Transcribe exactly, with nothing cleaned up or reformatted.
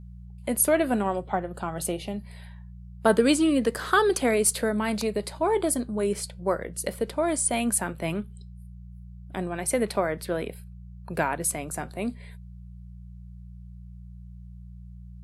It's sort of a normal part of a conversation. But the reason you need the commentary is to remind you the Torah doesn't waste words. If the Torah is saying something, and when I say the Torah, it's really if God is saying something,